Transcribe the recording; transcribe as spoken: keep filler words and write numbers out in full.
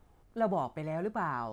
เราบอกไปแล้วหรือเปล่า